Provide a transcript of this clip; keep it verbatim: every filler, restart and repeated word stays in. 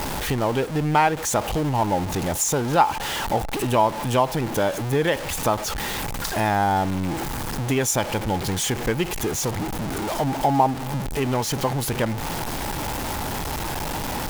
kvinna, och det, det märks att hon har någonting att säga. Och jag, jag tänkte direkt att um, det är säkert någonting superviktigt. Så om, om man inom situationstecken